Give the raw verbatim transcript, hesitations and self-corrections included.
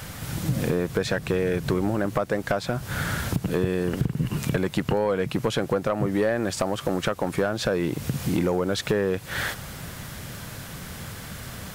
Eh, pese a que tuvimos un empate en casa, eh, el equipo, el equipo se encuentra muy bien, estamos con mucha confianza y, y lo bueno es que